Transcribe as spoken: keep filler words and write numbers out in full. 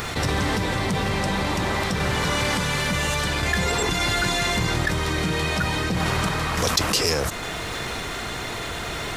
But to care